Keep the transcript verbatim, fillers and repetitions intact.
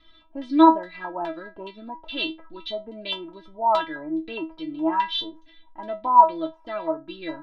His mother, however, gave him a cake which had been made with water and baked in the ashes, and a bottle of sour beer.